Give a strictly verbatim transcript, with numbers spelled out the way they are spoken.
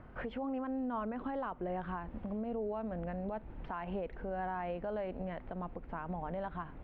คือช่วงนี้มันนอนไม่ค่อยหลับเลยอะค่ะก็ไม่รู้ว่าเหมือนกันว่าสาเหตุคืออะไรก็เลยเนี่ยจะมาปรึกษาหมอนี่แหละค่ะ